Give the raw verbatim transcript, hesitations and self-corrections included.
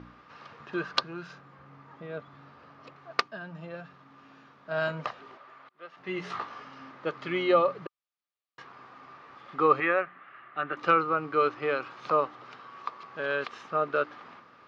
two screws here and here, and this piece, the three uh, go here and the third one goes here, so uh, it's not that